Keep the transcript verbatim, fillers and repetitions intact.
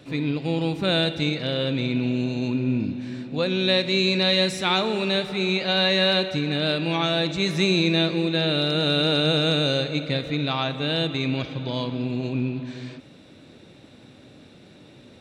في الغرفات آمنون والذين يسعون في آياتنا معاجزين أولئك في العذاب محضرون